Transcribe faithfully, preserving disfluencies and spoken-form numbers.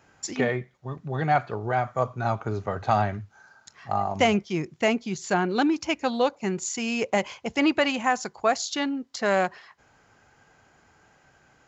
Okay, we're, we're going to have to wrap up now because of our time. Um, Thank you. Thank you, son. Let me take a look and see uh, if anybody has a question to